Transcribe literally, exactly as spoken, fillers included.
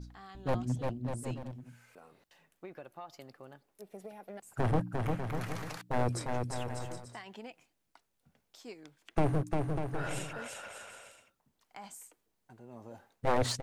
And lastly, C. We've got a party in the corner. Because we have a... Thank you, Nick. Q. S. And another.